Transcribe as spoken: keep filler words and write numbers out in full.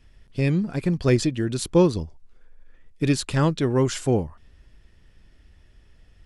Him I can place at your disposal. It is Count de Rochefort.